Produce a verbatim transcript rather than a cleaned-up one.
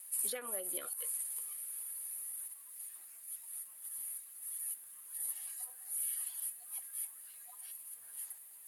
J'aimerais bien, en fait.